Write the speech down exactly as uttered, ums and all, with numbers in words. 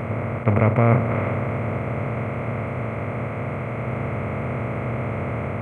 beberapa